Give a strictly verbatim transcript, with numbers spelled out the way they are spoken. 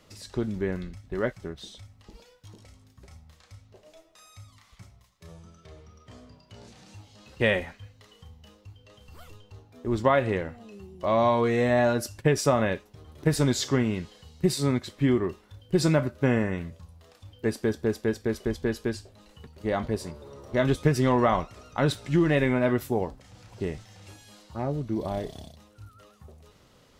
This couldn't be in directors. Okay. It was right here. Oh yeah, let's piss on it. Piss on the screen. Piss on the computer. Piss on everything. Piss, piss, piss, piss, piss, piss, piss, piss. Okay, I'm pissing. Okay, I'm just pissing all around. I'm just urinating on every floor. Okay. How do I...